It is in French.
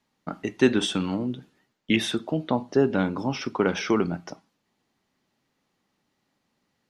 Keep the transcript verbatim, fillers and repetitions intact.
était de ce monde, il se contentait d'un grand chocolat chaud le matin.